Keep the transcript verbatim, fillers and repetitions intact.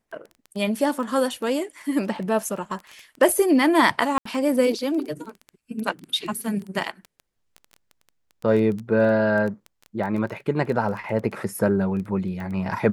يعني فيها فرهضة شوية باحبها بصراحة، بس إن أنا ألعب حاجة زي الgym كده لأ، مش حاسة إن ده أنا. طيب آه، يعني ما تحكي لنا كده على حياتك في السلة والفولي، يعني أحب